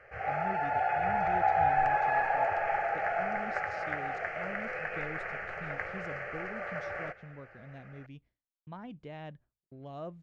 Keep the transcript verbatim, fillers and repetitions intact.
a movie that Alan Diatine mentioned about the Ernest series. Ernest goes to camp. He's a builder construction worker in that movie. My dad loves